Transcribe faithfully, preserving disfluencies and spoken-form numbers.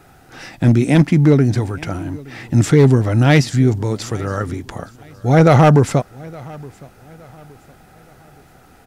and be empty buildings over time in favor of a nice view of boats for their R V park. Why the harbor felt